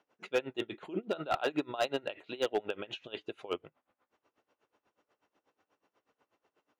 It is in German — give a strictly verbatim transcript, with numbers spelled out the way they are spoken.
Quellen den Begründern der Allgemeinen Erklärung der Menschenrechte folgen.